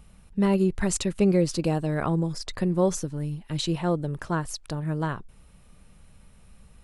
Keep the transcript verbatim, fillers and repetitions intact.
Maggie pressed her fingers together almost convulsively as she held them clasped on her lap.